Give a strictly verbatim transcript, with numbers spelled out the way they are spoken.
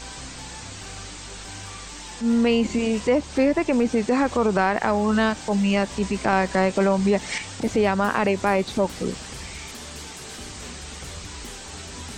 Me hiciste, fíjate que me hiciste acordar a una comida típica de acá de Colombia que se llama arepa de choclo.